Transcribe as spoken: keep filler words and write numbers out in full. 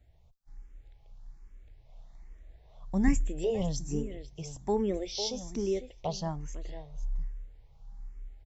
У Насти день рождения, исполнилось шесть лет, пожалуйста.